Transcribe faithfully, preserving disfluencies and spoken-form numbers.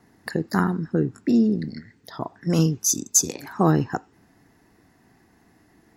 佢擔去邊堂尾自謝開合